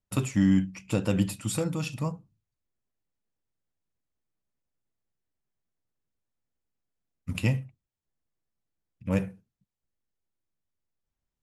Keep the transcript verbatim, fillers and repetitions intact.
Toi, tu tu- t'habites tout seul, toi, chez toi? Ok. Ouais.